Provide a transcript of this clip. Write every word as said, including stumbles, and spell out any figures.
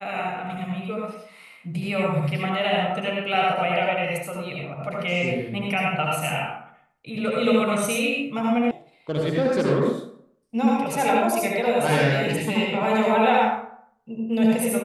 a mis amigos, Dios, qué manera de no tener plata para ir a ver esto, Dios, porque sí. Me encanta, o sea, y lo, y lo conocí más o menos. ¿Conociste a Cherus? No, o sea, la música, quiero decir, ah, este, Papá Yohana, no es que se lo